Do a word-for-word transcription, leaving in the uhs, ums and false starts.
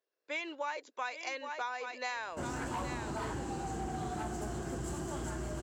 Finn White by N five now.